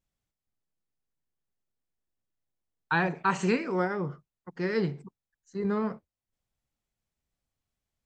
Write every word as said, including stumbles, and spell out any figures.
Ah, ah, sí, wow. Ok. Sí, no.